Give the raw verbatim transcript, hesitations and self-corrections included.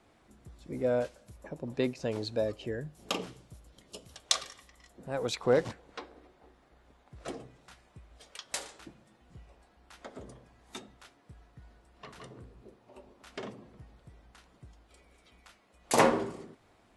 So we got a couple big things back here. That was quick.